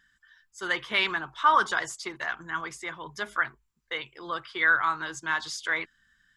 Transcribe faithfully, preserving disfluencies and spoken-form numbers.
So they came and apologized to them. Now we see a whole different thing, look here on those magistrates.